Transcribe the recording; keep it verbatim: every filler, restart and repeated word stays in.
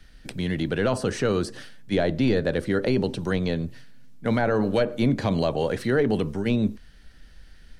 community, but it also shows the idea that if you're able to bring in, no matter what income level, if you're able to bring